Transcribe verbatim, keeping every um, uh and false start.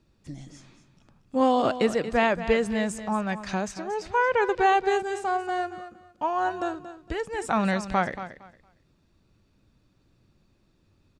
Well, is it bad business on the customer's part or the bad business on the on the business owner's part?